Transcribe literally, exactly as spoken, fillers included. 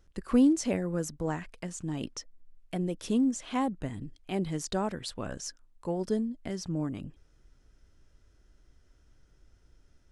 The queen's hair was black as night, and the king's had been, and his daughter's was, golden as morning.